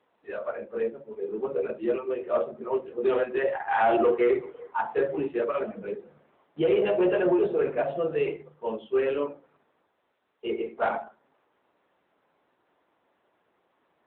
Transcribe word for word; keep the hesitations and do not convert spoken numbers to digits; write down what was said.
de la empresa, porque el grupo alternativo no es mercado, sino últimamente a lo que es hacer publicidad para las empresas. Y ahí me cuenta Julio sobre el caso de Consuelo eh, Spa.